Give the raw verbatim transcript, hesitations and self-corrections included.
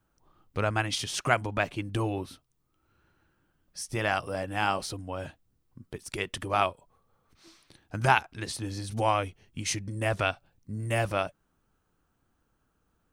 but I managed to scramble back indoors. Still out there now somewhere. I'm a bit scared to go out. And that, listeners, is why you should never, never